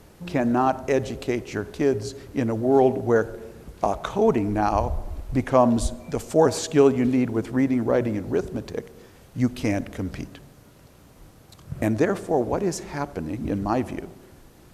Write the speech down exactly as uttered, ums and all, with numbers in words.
cannot educate your kids in a world where uh, coding now becomes the fourth skill you need with reading, writing, and arithmetic, you can't compete. And therefore, what is happening, in my view,